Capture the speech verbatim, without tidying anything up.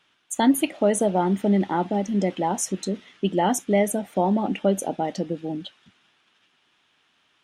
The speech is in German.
Zwanzig Häuser waren von den Arbeitern der Glashütte wie Glasbläser, Former und Holzarbeiter bewohnt.